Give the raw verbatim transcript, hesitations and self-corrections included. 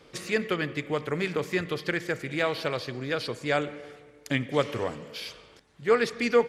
ciento veinticuatro mil doscientos trece afiliados a la Seguridad Social en cuatro años. Yo les pido